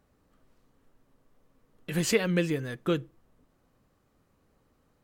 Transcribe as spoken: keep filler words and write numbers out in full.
If I say a million, a good